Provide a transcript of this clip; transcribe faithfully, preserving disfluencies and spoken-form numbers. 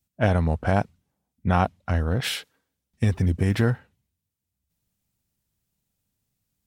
Adam Opat, not Irish, Anthony Bajer,